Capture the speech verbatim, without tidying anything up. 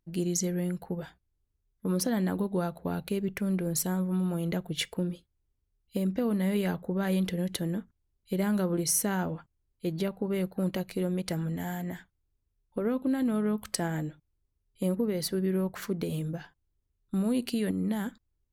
olugirize lw'enkuba. Omusana nagwo gwakwaka ebitundu nsanvu mu mwenda ku kikumi. Empewo nayo yakubaayo entonotono era nga buli ssaawa ejja kuba ekunta kilomita munaana. Olwokuna n'olwokutaano enkuba esuubirwa okufudemba. Mu wiiki yonna